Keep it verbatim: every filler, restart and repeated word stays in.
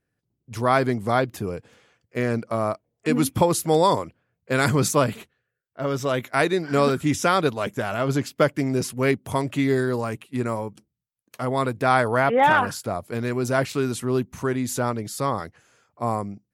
driving vibe to it. And uh, it mm-hmm. was Post Malone. And I was like, I was like, I didn't know that he sounded like that. I was expecting this way punkier, like, you know, I Want to Die rap yeah. kind of stuff. And it was actually this really pretty sounding song. Um,